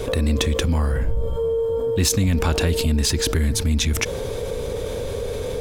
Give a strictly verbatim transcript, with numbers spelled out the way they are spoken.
and into tomorrow. Listening and partaking in this experience means you've